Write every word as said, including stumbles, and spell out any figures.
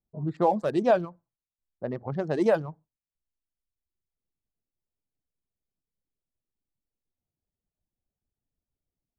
En l'occurrence, ça dégage, hein. L'année prochaine, ça dégage, hein.